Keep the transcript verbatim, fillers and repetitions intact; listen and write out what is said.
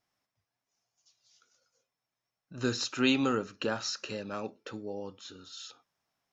The streamer of gas came out towards us.